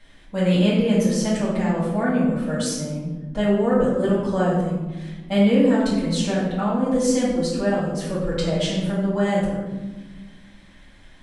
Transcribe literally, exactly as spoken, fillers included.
When the Indians of Central California were first seen, they wore but little clothing, and knew how to construct only the simplest dwellings for protection from the weather.